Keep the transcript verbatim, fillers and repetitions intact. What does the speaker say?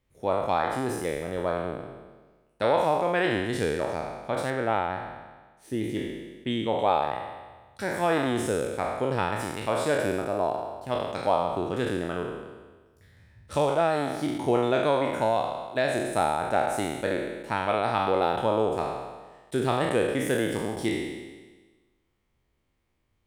ขวนขวายชื่อเสียงในวัยหนุ่มแต่ว่าเขาก็ไม่ได้อยู่เฉยๆหรอกครับเขาใช้เวลาสี่สิบปีกว่าๆค่อยๆรีเสิร์ชครับค้นหาสิ่งที่เขาเชื่อถือมาตลอดที่แต่ก่อนคือเขาเชื่อถือในมนุษย์เขาได้คิดค้นแล้วก็วิเคราะห์และศึกษาจากสิ่งประดิษฐ์ทางวัฒนธรรมโบราณทั่วโลกครับจนทำให้เกิดทฤษฎีสมคบคิด